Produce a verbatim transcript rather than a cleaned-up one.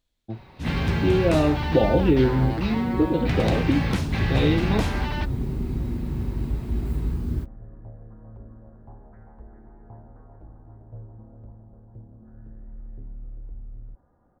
Cái uh, bộ thì cũng rất là thích bộ chứ, cái móc.